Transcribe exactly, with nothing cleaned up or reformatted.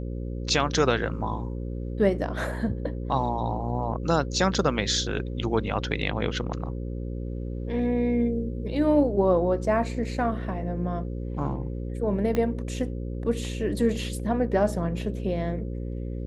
江浙的人吗？对的。哦，那江浙的美食，如果你要推荐，会有什么呢？嗯，因为我我家是上海的嘛，嗯，就是我们那边不吃不吃，就是吃他们比较喜欢吃甜，